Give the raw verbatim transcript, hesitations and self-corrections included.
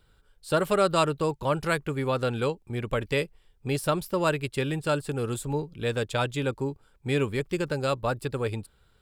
సరఫరాదారుతో contract వివాదంలో మీరు పడితే, మీ సంస్థ వారికి చెల్లించాల్సిన రుసుము లేదా ఛార్జీలకు మీరు వ్యక్తిగతంగా బాధ్యత వహించ